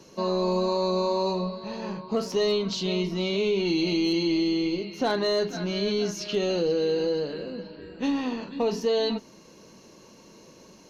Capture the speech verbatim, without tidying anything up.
حسین چیزی تنت نیست که حسین